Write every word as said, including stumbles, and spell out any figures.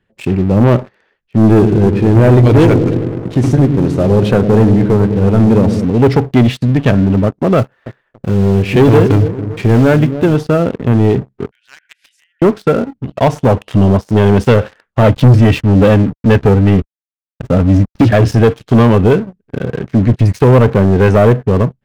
bir şekilde ama şimdi e, Premier Lig'de kesinlikle mesela Barış Alper en büyük örneklerden biri aslında. O da çok geliştirdi kendini, bakma da. Ee, şeyde Premier Lig'de mesela yani yoksa asla tutunamazsın. Yani mesela Hakim Ziyech bunda en net örneği. Mesela Chelsea'de tutunamadı. Ee, çünkü fiziksel olarak yani rezalet bir adam.